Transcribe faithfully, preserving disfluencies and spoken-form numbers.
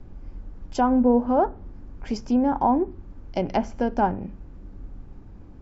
Zhang Bohe Christina Ong and Esther Tan